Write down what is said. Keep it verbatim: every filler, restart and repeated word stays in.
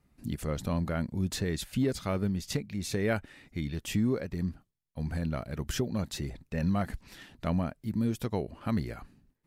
I første omgang udtages fireogtredive mistænkelige sager. Hele tyve af dem omhandler adoptioner til Danmark. Dagmar Iben Østergaard har mere.